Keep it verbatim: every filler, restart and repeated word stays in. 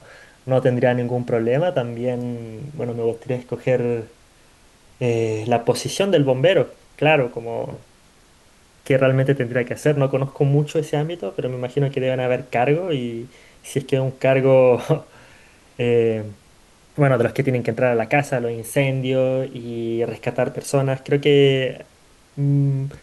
no tendría ningún problema. También, bueno, me gustaría escoger eh, la posición del bombero. Claro, como qué realmente tendría que hacer. No conozco mucho ese ámbito, pero me imagino que deben haber cargos y si es que es un cargo, eh, bueno, de los que tienen que entrar a la casa, los incendios y rescatar personas, creo que mm,